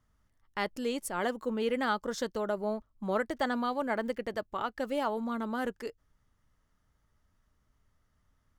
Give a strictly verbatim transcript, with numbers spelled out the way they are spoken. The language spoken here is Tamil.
அத்லீட்ஸ் அளவுக்கு மீறின ஆக்ரோஷத்தோடவும் மொரட்டுத்தனமாவும் நடந்துக்கிட்டத பாக்கவே அவமானமா இருக்கு.